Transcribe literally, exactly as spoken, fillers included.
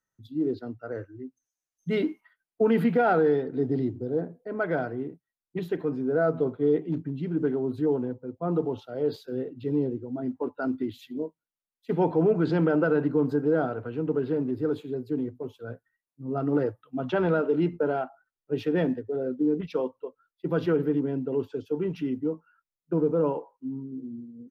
consigliere Santarelli, di unificare le delibere e magari, visto e considerato che il principio di precauzione, per quanto possa essere generico ma importantissimo, si può comunque sempre andare a riconsiderare, facendo presente sia le associazioni che forse non l'hanno letto, ma già nella delibera precedente, quella del duemiladiciotto, si faceva riferimento allo stesso principio, dove però mh,